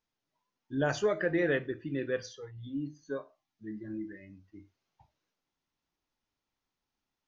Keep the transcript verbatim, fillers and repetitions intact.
La sua carriera ebbe fine verso l'inizio degli anni venti.